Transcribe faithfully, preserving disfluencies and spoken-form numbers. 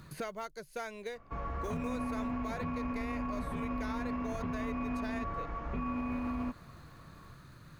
सभक संग कोनो संपर्क केँ अस्वीकार कऽ दैत छथि।